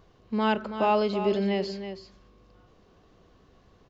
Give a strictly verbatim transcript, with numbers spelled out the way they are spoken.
марк палыч бернес